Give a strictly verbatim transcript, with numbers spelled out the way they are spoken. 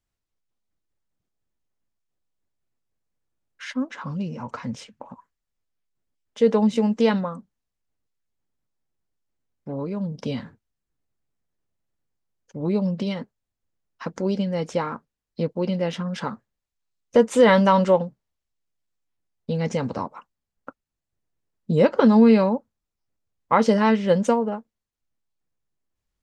商场里要看情况。这东西用电吗？不用电。不用电，还不一定在家，也不一定在商场，在自然当中应该见不到吧？也可能会有，而且它还是人造的。